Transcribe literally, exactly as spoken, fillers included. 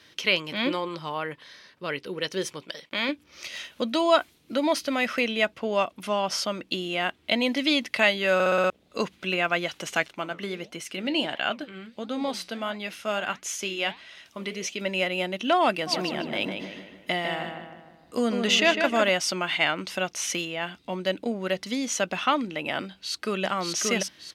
kränkt, mm. någon har varit orättvis mot mig. Mm. Och då, då måste man ju skilja på vad som är... En individ kan ju uppleva jättestarkt att man har blivit diskriminerad. Mm. Och då måste man ju för att se om det är diskriminering enligt lagens mening... Eh, undersöka vad det är som har hänt för att se om den orättvisa behandlingen skulle anses skulle.